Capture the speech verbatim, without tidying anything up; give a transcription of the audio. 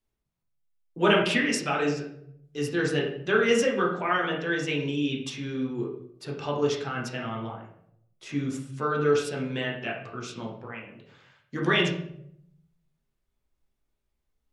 What I'm curious about is is there's a there is a requirement, there is a need to to publish content online to further cement that personal brand. Your brand's